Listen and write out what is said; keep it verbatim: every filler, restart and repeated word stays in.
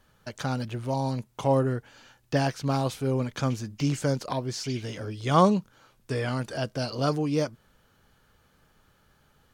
that kind of Javon Carter, Dax Miles feel when it comes to defense. Obviously, they are young. They aren't at that level yet.